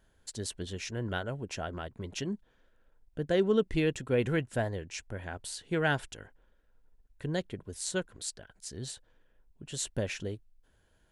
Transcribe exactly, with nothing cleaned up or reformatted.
disposition and manner which I might mention, but they will appear to greater advantage, perhaps, hereafter, connected with circumstances which especially